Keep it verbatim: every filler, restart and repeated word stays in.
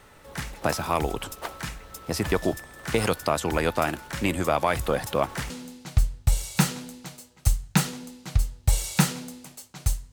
tai sä haluut. Ja sitten joku ehdottaa sulle jotain niin hyvää vaihtoehtoa,